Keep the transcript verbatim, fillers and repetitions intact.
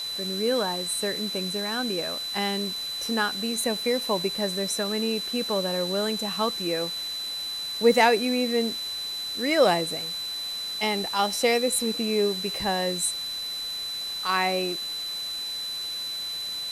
and realize certain things around you, and to not be so fearful because there's so many people that are willing to help you without you even realizing. And I'll share this with you because I